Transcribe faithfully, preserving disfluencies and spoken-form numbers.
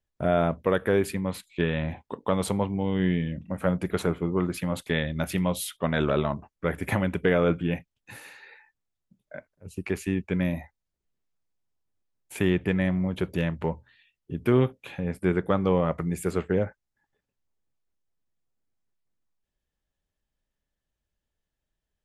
Ah, por acá decimos que cu- cuando somos muy, muy fanáticos del fútbol, decimos que nacimos con el balón prácticamente pegado al pie. Así que sí, tiene, sí, tiene mucho tiempo. ¿Y tú, es- desde cuándo aprendiste a surfear?